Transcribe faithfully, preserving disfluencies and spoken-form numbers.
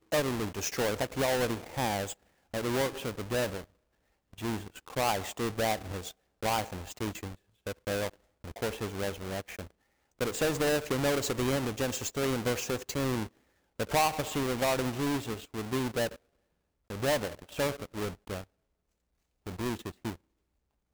utterly destroy. In fact, he already has. Uh, the works of the devil. Jesus Christ did that in his life and his teachings, his burial, and of course his resurrection. But it says there, if you'll notice at the end of Genesis three and verse fifteen, the prophecy regarding Jesus would be that the devil, the serpent, would, uh, would bruise his heel.